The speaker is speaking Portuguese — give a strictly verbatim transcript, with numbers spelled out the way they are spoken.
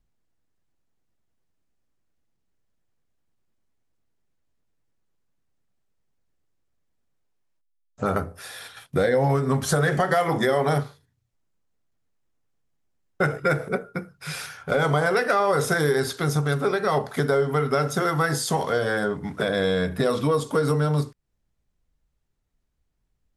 Daí eu não precisa nem pagar aluguel, né? É, mas é legal, esse, esse pensamento é legal, porque daí, na verdade, você vai só, é, é, ter as duas coisas ao mesmo